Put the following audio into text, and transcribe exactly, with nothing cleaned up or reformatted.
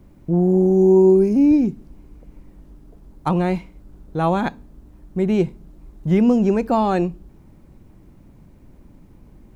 อุ้ยเอาไงเราอะไม่ดียิ้มมึงยิ้มไว้ก่อน